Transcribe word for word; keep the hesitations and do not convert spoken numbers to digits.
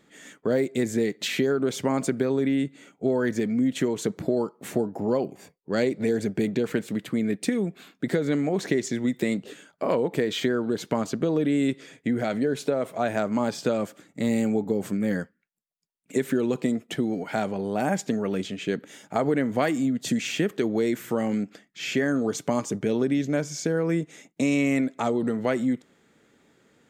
right? Is it shared responsibility or is it mutual support for growth, right? There's a big difference between the two because in most cases we think, oh, okay, shared responsibility. You have your stuff, I have my stuff, and we'll go from there. If you're looking to have a lasting relationship, I would invite you to shift away from sharing responsibilities necessarily. And I would invite you